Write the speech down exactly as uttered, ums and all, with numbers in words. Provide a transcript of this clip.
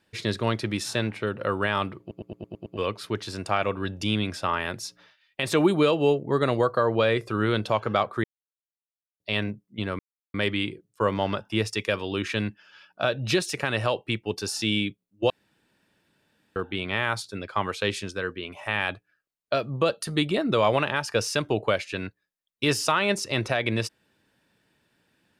is going to be centered around books, which is entitled Redeeming Science. And so we will, we'll, we're going to work our way through and talk about creation and, you know, maybe for a moment, theistic evolution, uh, just to kind of help people to see what are being asked and the conversations that are being had. Uh, but to begin, though, I want to ask a simple question. Is science antagonistic?